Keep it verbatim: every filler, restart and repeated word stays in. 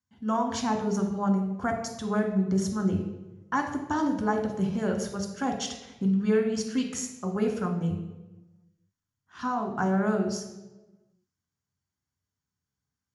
Long shadows of morning crept toward me dismally, and the pallid light of the hills was stretched in weary streaks away from me. How I arose!